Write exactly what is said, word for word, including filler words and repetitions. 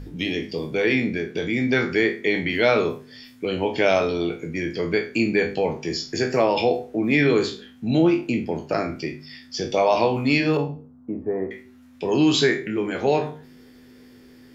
director de INDE, del INDER de Envigado, lo mismo que al director de Indeportes. Ese trabajo unido es muy importante. Se trabaja unido y se produce lo mejor